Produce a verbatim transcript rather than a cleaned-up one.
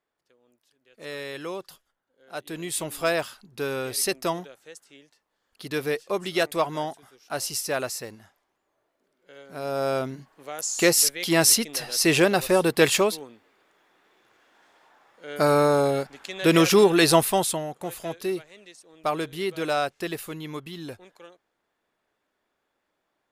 Et l'autre a tenu son frère de sept ans qui devait obligatoirement assister à la scène. Euh, Qu'est-ce qui incite ces jeunes à faire de telles choses? euh, De nos jours, les enfants sont confrontés par le biais de la téléphonie mobile